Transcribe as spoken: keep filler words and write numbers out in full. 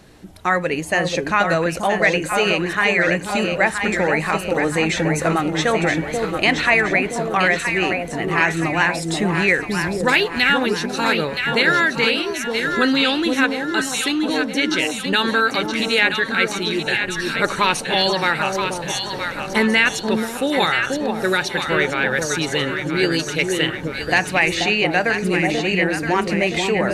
Arbody says Chicago is already seeing higher acute respiratory hospitalizations among children and higher rates of R S V than it has in the last two years. Right now in Chicago, there are days when we only have a single-digit number of pediatric I C U beds across all of our hospitals. And that's before the respiratory virus season really kicks in. That's why she and other community leaders want to make sure